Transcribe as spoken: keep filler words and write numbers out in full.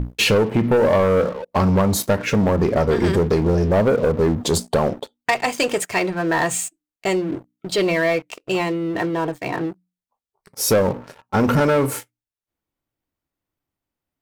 show people are on one spectrum or the other. Mm-hmm. Either they really love it or they just don't. I, I think it's kind of a mess and generic, and I'm not a fan. So I'm kind of